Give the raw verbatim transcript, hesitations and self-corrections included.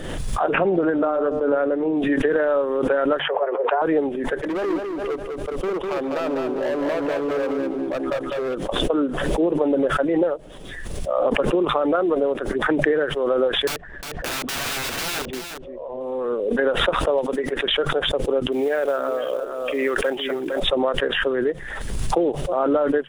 الحمدلله رب العالمین جی ډیر د الله شکر وکړ یم جی تقریبا پر ټول خاندان مطلب خپل کور باندې خالی نه په ټول خاندان باندې تقریبا تیرہ شوړه ده شي ډیر سخت او په دې کې شک نشته پوره دنیا را کې یو ټنشن سماټه شوې ده خو الله دې